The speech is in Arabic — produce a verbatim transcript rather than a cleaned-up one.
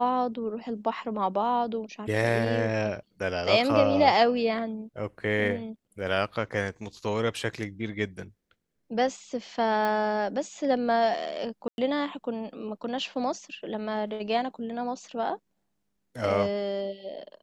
بعض ونروح البحر مع بعض ومش عارفة ايه. ياه، ده كانت ايام جميلة العلاقة. قوي يعني. اوكي. مم. ده العلاقة كانت متطورة بشكل كبير جدا. بس ف بس لما كلنا كن... ما كناش في مصر، لما رجعنا كلنا مصر بقى. اه. آه،